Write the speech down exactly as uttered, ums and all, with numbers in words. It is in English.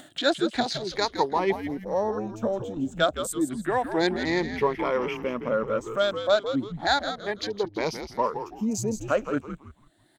Justin Custer's got the life. We've already told you he's got the sweetest girlfriend and drunk Irish vampire best friend, but we haven't mentioned the best part. He's in tight with